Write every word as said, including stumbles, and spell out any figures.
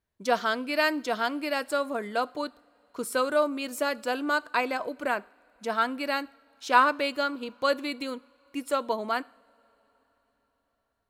जहांगीरान जहांगीराचो व्हडलो पूत खुसरौ मिर्झा जल्माक आयल्या उपरांत जहांगीरान शाह बेगम ही पदवी दिवन तिचो भोवमान